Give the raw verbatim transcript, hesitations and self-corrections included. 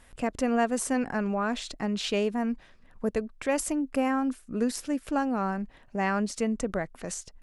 Captain Levison, unwashed, unshaven, with a dressing gown loosely flung on, lounged into breakfast.